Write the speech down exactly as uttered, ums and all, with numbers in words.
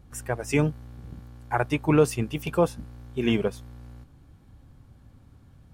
excavación, artículos científicos y libros.